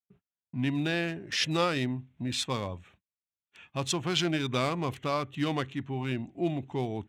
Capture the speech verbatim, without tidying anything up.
נמנה שניים מספריו. הצופה שנרדם, הפתעת יום הכיפורים ומקורותיו,